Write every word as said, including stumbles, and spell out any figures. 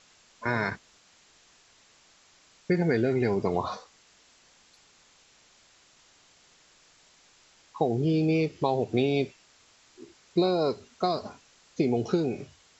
อ่าเฮ้ยทำไมเลิกเร็วจังวะของพี่นี่มหกนี่เลิกก็สี่โมงครึ่ง